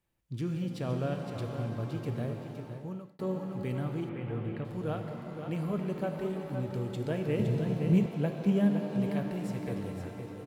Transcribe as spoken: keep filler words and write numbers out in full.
ᱡᱩᱦᱤ ᱪᱟᱣᱞᱟᱨ ᱡᱚᱠᱷᱚᱱ ᱵᱟᱹᱜᱤ ᱠᱮᱫᱟᱭ, ᱩᱱ ᱚᱠᱛᱚ ᱵᱮᱱᱟᱣᱤᱡ ᱵᱚᱱᱤ ᱠᱟᱯᱩᱨᱟᱜ ᱱᱮᱦᱚᱨ ᱞᱮᱠᱟᱛᱮ ᱩᱱᱤ ᱫᱚ ᱡᱩᱫᱟᱹᱭ ᱨᱮ ᱢᱤᱫ ᱞᱟᱹᱠᱛᱤᱭᱟᱱ ᱞᱮᱠᱟᱛᱮᱭ ᱥᱮᱴᱮᱨ ᱞᱮᱱᱟ।